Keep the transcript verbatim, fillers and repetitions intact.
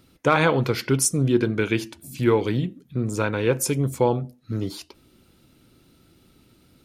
Daher unterstützen wir den Bericht Fiori in seiner jetzigen Form nicht.